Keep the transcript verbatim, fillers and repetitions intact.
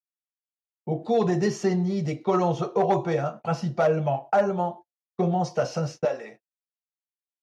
Au cours des décennies, des colons européens, principalement allemands, commencent à s'installer.